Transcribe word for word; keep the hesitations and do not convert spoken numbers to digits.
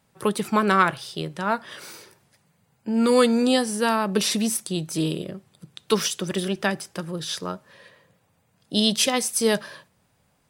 против монархии, да, но не за большевистские идеи, то, что в результате-то вышло. И часть